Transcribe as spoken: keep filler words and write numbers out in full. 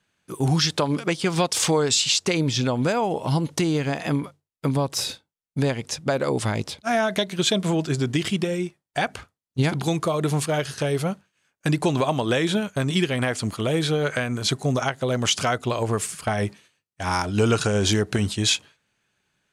hoe ze het dan, weet je, wat voor systeem ze dan wel hanteren en, en wat werkt bij de overheid? Nou ja, kijk, recent bijvoorbeeld is de DigiD-app, ja. de broncode van vrijgegeven. En die konden we allemaal lezen. En iedereen heeft hem gelezen. En ze konden eigenlijk alleen maar struikelen over vrij ja, lullige zeurpuntjes.